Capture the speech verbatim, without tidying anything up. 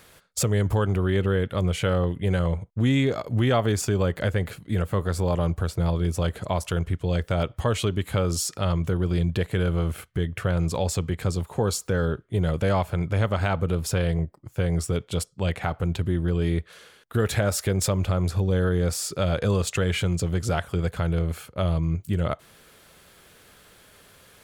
something important to reiterate on the show. You know, we we obviously, like, I think, you know, focus a lot on personalities like Oster and people like that, partially because um, they're really indicative of big trends. Also because, of course, they're, you know, they often they have a habit of saying things that just like happen to be really grotesque and sometimes hilarious uh, illustrations of exactly the kind of, um, you know,